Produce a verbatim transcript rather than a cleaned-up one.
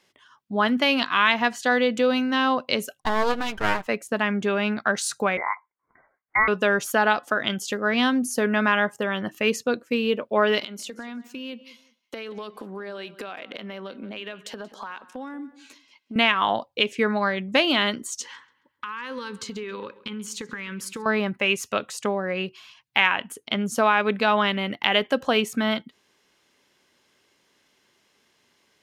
One thing I have started doing, though, is all of my graphics that I'm doing are square. So they're set up for Instagram. So no matter if they're in the Facebook feed or the Instagram feed, they look really good and they look native to the platform. Now, if you're more advanced, I love to do Instagram story and Facebook story ads. And so I would go in and edit the placement,